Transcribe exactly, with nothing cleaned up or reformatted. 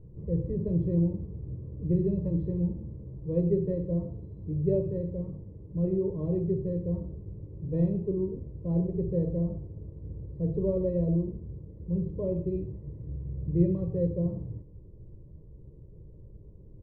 SC సంక్షేమం, గిరిజన సంక్షేమం, వైద్య శాఖ, విద్యాశాఖ మరియు ఆరోగ్య శాఖ, బ్యాంకులు, కార్మిక శాఖ, సచివాలయాలు, మున్సిపాలిటీ, బీమా శాఖ,